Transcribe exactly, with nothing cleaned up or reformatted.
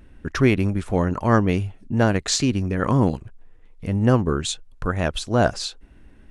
retreating before an army not exceeding their own, in numbers perhaps less.